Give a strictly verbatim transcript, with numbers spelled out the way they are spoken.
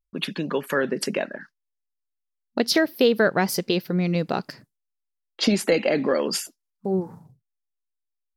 but you can go further together. What's your favorite recipe from your new book? Cheesesteak egg rolls. Ooh.